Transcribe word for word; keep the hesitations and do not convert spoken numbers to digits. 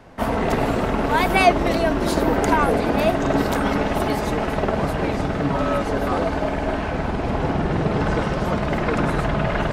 Why are there a million cars here?